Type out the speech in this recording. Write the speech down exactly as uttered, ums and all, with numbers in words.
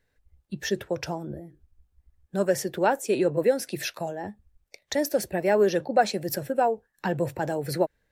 i przytłoczony. Nowe sytuacje i obowiązki w szkole często sprawiały, że Kuba się wycofywał albo wpadał w zło.